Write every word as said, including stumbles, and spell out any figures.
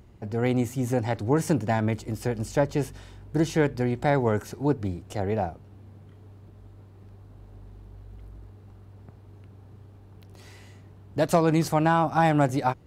The rainy season had worsened damage in certain stretches, but assured the repair works would be carried out. That's all the news for now. I am Razi.